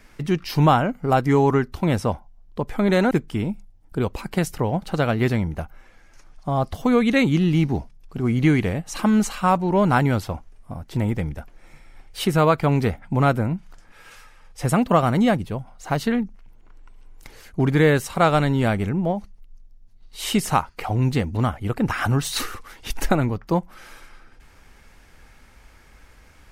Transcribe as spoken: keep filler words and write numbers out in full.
매주 주말 라디오를 통해서 또 평일에는 듣기 그리고 팟캐스트로 찾아갈 예정입니다. 어, 토요일에 일, 이 부 그리고 일요일에 삼, 사 부로 나뉘어서 어, 진행이 됩니다. 시사와 경제, 문화 등 세상 돌아가는 이야기죠. 사실 우리들의 살아가는 이야기를 뭐 시사, 경제, 문화 이렇게 나눌 수 있다는 것도